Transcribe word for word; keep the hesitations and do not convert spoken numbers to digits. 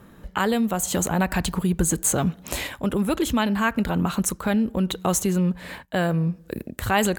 allem, was ich aus einer Kategorie besitze. Und um wirklich mal einen Haken dran machen zu können und aus diesem ähm, Kreisel